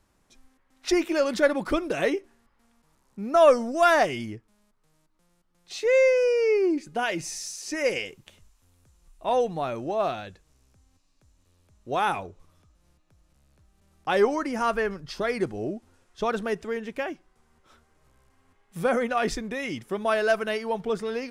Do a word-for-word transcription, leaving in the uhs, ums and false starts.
Cheeky little untradeable Kunde. No way. Jeez. That is sick. Oh, my word. Wow. I already have him tradable, so I just made three hundred K. Very nice indeed. From my eleven eighty-one plus La Liga.